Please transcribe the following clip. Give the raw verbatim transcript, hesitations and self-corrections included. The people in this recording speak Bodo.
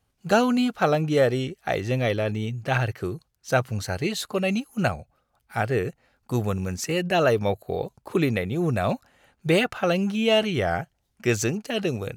गावनि फालांगियारि आइजें-आइलानि दाहारखौ जाफुंसारै सुख'नायनि उनाव आरो गुबुन मोनसे दालाय-मावख' खुलिनायनि उनाव बे फालांगियारिया गोजों जादोंमोन।